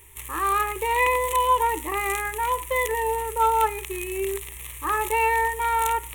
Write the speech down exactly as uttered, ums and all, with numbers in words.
I dare not, I dare not fiddle, boy, you. I dare not